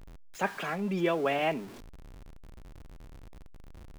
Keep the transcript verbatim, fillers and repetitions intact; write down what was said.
สักครั้งเดียวแวน